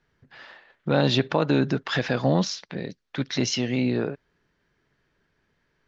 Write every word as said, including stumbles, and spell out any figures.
Ben, j'ai pas de, de préférence, mais toutes les séries, euh,